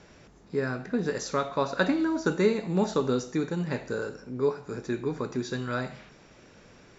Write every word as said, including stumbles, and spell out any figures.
ya because it's extra cost I think nowadays most of the student have the go have to go for tuition right